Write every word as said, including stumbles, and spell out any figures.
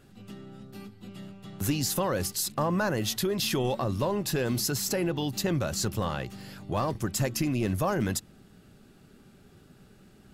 These forests are managed to ensure a long-term sustainable timber supply while protecting the environment